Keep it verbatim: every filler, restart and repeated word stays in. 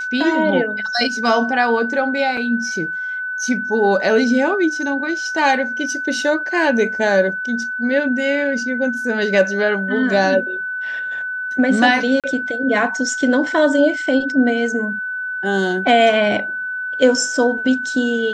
espirro, Sério? elas vão para outro ambiente. Tipo, elas realmente não gostaram. Eu fiquei, tipo, chocada, cara. Fiquei, tipo, meu Deus, o que aconteceu? Meus gatos vieram Ah, bugados. mas Mas, sabia que tem gatos que não fazem efeito mesmo. ah, É, eu soube que